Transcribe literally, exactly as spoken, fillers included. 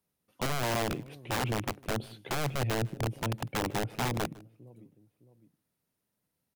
Unarmed explosion victims currently held inside the building's lobby.